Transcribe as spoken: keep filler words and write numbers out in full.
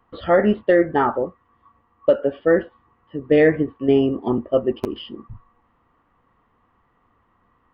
was Hardy's third novel, but the first to bear his name on publication.